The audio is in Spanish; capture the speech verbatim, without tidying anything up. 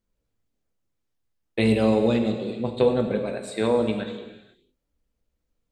Pero bueno, tuvimos toda una preparación, imagínate.